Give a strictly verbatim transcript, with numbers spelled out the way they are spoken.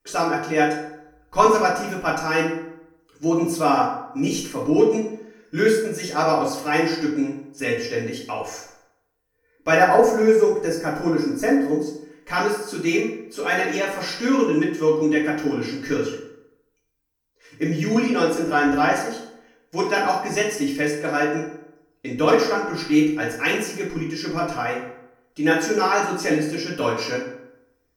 wirksam erklärt. Konservative Parteien wurden zwar nicht verboten, lösten sich aber aus freien Stücken selbstständig auf. Bei der Auflösung des katholischen Zentrums kam es zudem zu einer eher verstörenden Mitwirkung der katholischen Kirche. Im Juli neunzehnhundertdreiunddreißig wurde dann auch gesetzlich festgehalten, in Deutschland besteht als einzige politische Partei die nationalsozialistische Deutsche